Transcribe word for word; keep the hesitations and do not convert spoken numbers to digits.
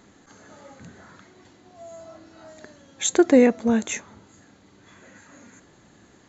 что то я плачу